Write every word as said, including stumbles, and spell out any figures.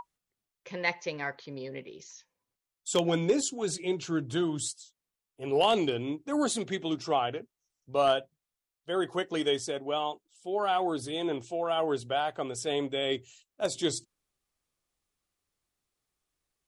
connecting our communities. So when this was introduced in London, there were some people who tried it, but very quickly they said, well, four hours in and four hours back on the same day, that's just